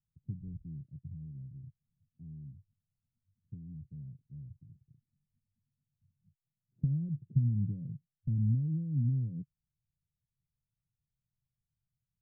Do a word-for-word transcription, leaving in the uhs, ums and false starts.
to go through at the higher level. Um, so we'll knock that out right after this. Fads come and go, and nowhere more